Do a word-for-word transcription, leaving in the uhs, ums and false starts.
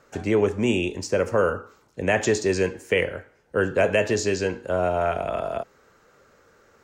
to deal with me instead of her. And that just isn't fair, or that, that just isn't, uh,